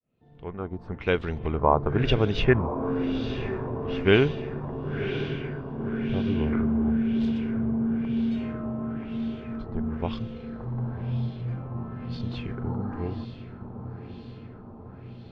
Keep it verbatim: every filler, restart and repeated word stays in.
Drunter geht's zum Clavering Boulevard. Da will ich aber nicht hin. Ich will darüber. Sind irgendwo Wachen? Sind hier irgendwo...